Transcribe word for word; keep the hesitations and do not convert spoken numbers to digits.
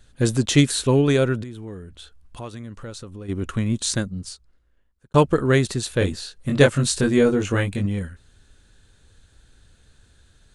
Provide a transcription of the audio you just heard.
As the chief slowly uttered these words, pausing impressively between each sentence, the culprit raised his face, in deference to the other's rank and years.